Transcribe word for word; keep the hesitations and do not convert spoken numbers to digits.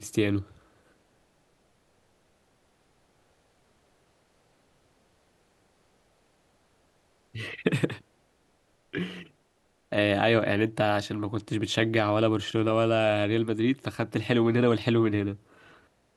كريستيانو. آه ايوه، يعني انت عشان ما كنتش بتشجع ولا برشلونة ولا ريال مدريد، فخدت الحلو من هنا والحلو من هنا.